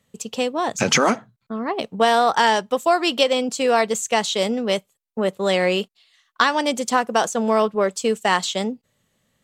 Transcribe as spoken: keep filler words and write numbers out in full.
B T K was. That's right. All right. Well, uh, before we get into our discussion with, with Larry, I wanted to talk about some World War Two fashion.